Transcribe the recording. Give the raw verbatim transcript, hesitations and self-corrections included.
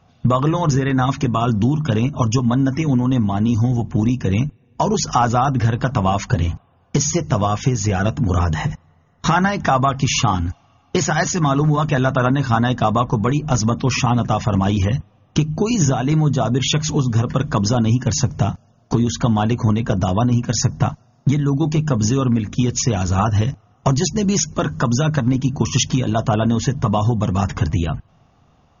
बगलों और ज़ेरे नाफ के बाल दूर करें और जो मन्नतें उन्होंने मानी हों वो पूरी करें और उस आजाद घर का तवाफ करें। इससे तवाफ़े ज़ियारत मुराद है। खाना काबा की शान। इस आयत से मालूम हुआ कि अल्लाह ताला ने खाना काबा को बड़ी अज़मत और शान अता फरमाई है कि कोई जालिम और जाबिर शख्स उस घर पर कब्जा नहीं कर सकता, कोई उसका मालिक होने का दावा नहीं कर सकता। ये लोगों के कब्जे और मिल्कियत से आजाद है और जिसने भी इस पर कब्जा करने की कोशिश की अल्लाह ताला ने उसे तबाह बर्बाद कर दिया।